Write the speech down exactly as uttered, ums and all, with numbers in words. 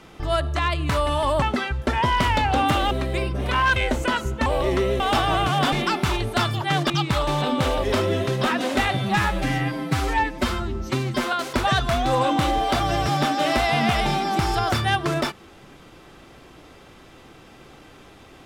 Go die, yo. We pray, oh, because Jesus' name, oh, Jesus' name, we oh. I beg God, pray to Jesus, Lord, yo.